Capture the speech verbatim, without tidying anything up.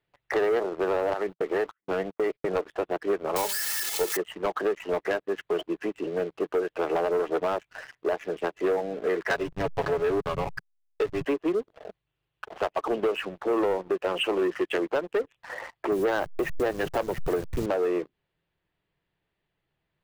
creer, verdaderamente creer firmemente en lo que estás haciendo, ¿no? Porque si no crees en lo que haces, pues difícilmente puedes trasladar a los demás la sensación, el cariño por lo de uno, ¿no? Es difícil. Zafacundo es un pueblo de tan solo dieciocho habitantes, que ya este año estamos por encima de